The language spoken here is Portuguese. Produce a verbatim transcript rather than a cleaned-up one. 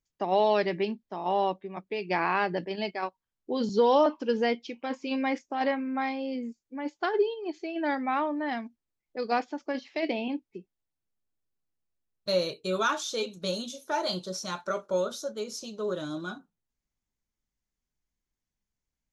história bem top, uma pegada bem legal. Os outros é tipo assim, uma história mais, uma historinha assim, normal, né? Eu gosto das coisas diferentes. É, eu achei bem diferente, assim, a proposta desse dorama.